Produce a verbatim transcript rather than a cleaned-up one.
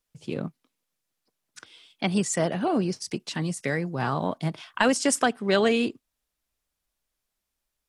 with you. And he said, oh, you speak Chinese very well. And I was just like really